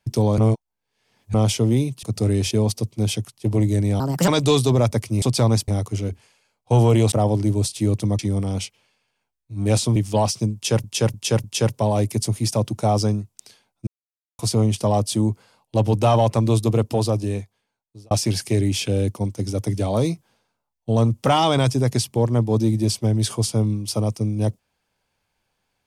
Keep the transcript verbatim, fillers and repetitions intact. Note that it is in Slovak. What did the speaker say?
Toleno Nášovi, ktorý ešte ostatné, však tie boli geniálne. Ale dosť dobrá tá kniha. Sociálne smie, akože hovorí o spravodlivosti, o tom, aký je náš. Ja som vlastne čer, čer, čer, čerpal, aj keď som chystal tú kázeň na inštaláciu, lebo dával tam dosť dobré pozadie z Asýrskej ríše, kontext a tak ďalej. Len práve na tie také sporné body, kde sme my s Chosem sa na to nejak